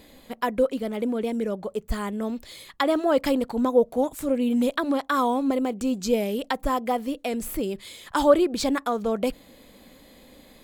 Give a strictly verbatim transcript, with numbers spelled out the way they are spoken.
andũ igana rĩmwe rĩa mĩrongo ĩtano arĩa moĩkaine kuma gũkũ bũrũri-inĩ, amwe ao marĩ ma D J, atangathi, M C, ahũri mbica na athondeki